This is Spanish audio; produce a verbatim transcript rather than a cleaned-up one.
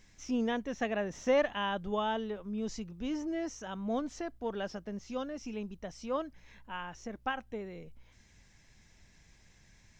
Sin antes agradecer a Dual Music Business, a Monse por las atenciones y la invitación a ser parte de